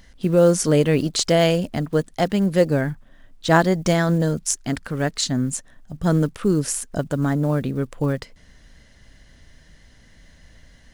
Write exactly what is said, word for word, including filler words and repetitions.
He rose later each day and with ebbing vigor jotted down notes and corrections upon the proofs of the Minority Report.